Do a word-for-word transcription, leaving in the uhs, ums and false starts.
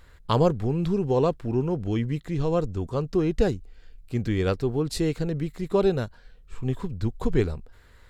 আমার বন্ধুর বলা পুরনো বই বিক্রি হওয়ার দোকান তো এটাই, কিন্তু এরা তো বলছে এখানে বিক্রি করে না। শুনে খুব দুঃখ পেলাম।